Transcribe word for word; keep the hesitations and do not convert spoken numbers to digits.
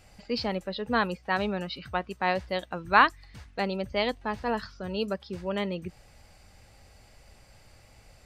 שאני פשוט מעמיסה ממנו שכבה טיפה יותר עבה, ואני מציירת פס אלכסוני בכיוון הנגדי.